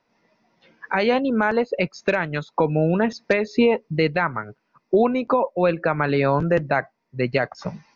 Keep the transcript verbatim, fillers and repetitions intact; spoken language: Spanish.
Hay animales extraños como una especie de daman único o el camaleón de Jackson.